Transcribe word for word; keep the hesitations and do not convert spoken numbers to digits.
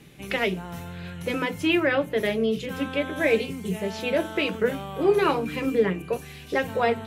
Kyle, the material that I need you to get ready is a sheet of paper, una hoja en blanco, la cual